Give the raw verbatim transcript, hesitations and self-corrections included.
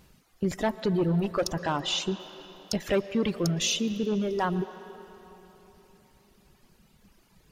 Il tratto di Rumiko Takahashi è fra i più riconoscibili nell'ambito